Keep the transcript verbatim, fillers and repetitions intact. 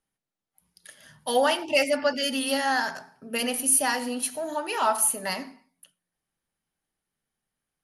Ou a empresa poderia beneficiar a gente com home office, né?